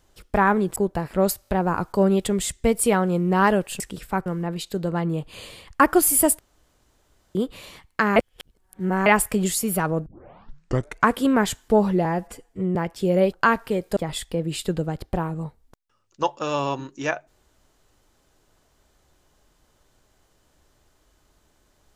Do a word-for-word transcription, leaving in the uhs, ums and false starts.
v právnych fakultách rozpráva ako o niečom špeciálne náročných faktom na vyštudovanie. Ako si sa stali a raz, keď už si zavodil, tak aký máš pohľad na tie reči, aké to ťažké vyštudovať právo? No, um, ja